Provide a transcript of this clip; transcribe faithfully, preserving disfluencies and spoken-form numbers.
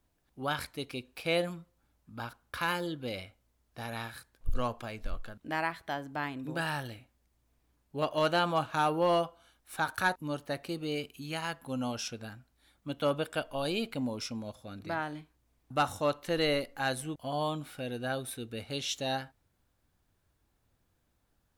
وقتی که کرم به قلب درخت را پیدا کرد، درخت از بین بود. بله. و آدم و حوا فقط مرتکب یک گناه شدن مطابق آیه که ما شما خواندیم. بله. به خاطر از او آن فردوس و بهشت